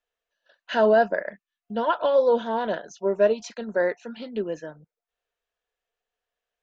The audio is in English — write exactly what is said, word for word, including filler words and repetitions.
However, not all Lohanas were ready to convert from Hinduism.